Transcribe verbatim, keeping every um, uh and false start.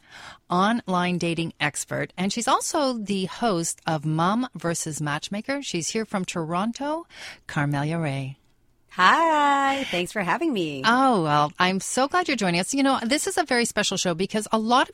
online dating expert, and she's also the host of Mom versus Matchmaker. She's here from Toronto, Carmelia Ray. Hi, thanks for having me. Oh, well, I'm so glad you're joining us. You know, this is a very special show because a lot of